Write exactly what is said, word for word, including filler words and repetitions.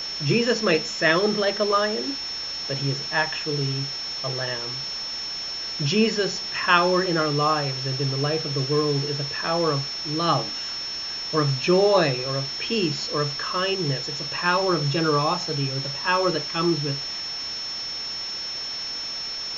Jesus might sound like a lion, but he is actually a lamb. Jesus' power in our lives and in the life of the world is a power of love, or of joy, or of peace, or of kindness. It's a power of generosity, or the power that comes with